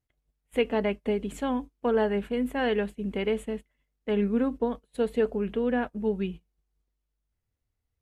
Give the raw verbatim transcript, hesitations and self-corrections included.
Se caracterizó por la defensa de los intereses del grupo Sociocultura Bubi.